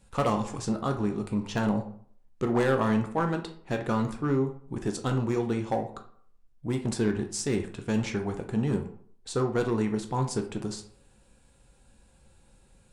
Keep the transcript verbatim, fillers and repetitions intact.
Cut off was an ugly-looking channel, but where our informant had gone through with his unwieldy hulk, we considered it safe to venture with a canoe, so readily responsive to the